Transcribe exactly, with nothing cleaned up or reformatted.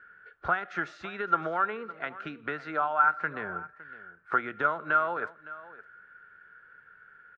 Plant your seed in the morning and keep busy all afternoon, for you don't know if